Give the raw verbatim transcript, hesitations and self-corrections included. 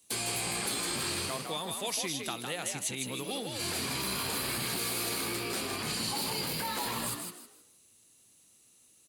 Gaurkoan Fosil taldea zitze ingo dugu.